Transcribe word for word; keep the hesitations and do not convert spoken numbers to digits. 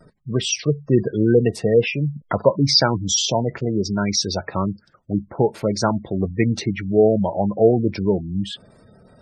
restricted limitation. I've got these sounding sonically as nice as I can. We put, for example, the vintage warmer on all the drums,